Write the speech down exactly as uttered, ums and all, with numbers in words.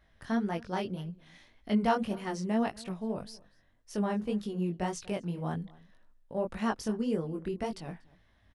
come like lightning, and Duncan has no extra horse, so I'm thinking you'd best get me one, or perhaps a wheel would be better.